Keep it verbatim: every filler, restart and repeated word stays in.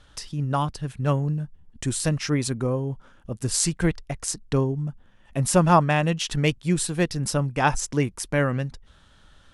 he not have known, two centuries ago, of the secret exit dome, and somehow managed to make use of it in some ghastly experiment?